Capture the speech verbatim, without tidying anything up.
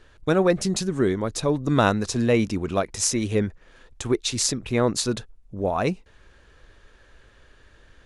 When I went into the room, I told the man that a lady would like to see him, to which he simply answered, "Why?"